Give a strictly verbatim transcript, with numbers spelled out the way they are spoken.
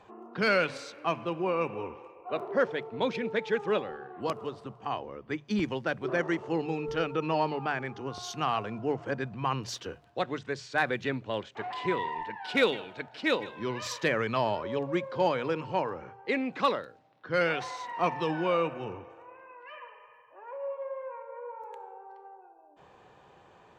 Curse of the Werewolf. The perfect motion picture thriller. What was the power, the evil that with every full moon turned a normal man into a snarling, wolf-headed monster? What was this savage impulse to kill, to kill, to kill? You'll stare in awe. You'll recoil in horror. In color. Curse of the Werewolf.